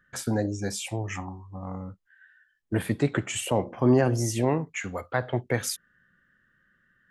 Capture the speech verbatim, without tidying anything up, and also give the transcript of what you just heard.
Personnalisation, genre, heu, le fait est que tu sois en première vision, tu vois pas ton perso